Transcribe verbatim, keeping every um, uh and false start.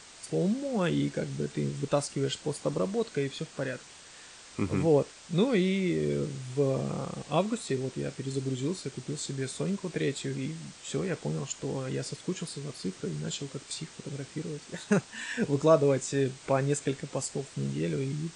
фому, и как бы ты вытаскиваешь постобработка, и все в порядке. Uh-huh. Вот. Ну и в августе вот я перезагрузился, купил себе Соньку третью, и все, я понял, что я соскучился за цифрой и начал как псих фотографировать, выкладывать по несколько постов в неделю, и